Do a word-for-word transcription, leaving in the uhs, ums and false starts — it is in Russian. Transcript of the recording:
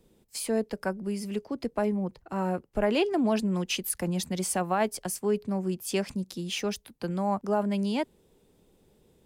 все это как бы извлекут и поймут. А параллельно можно научиться, конечно, рисовать, освоить новые техники, еще что-то, но главное не это.